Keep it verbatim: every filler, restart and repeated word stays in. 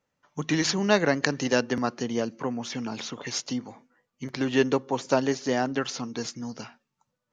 Utilizó una gran cantidad de material promocional sugestivo, incluyendo postales de Anderson desnuda.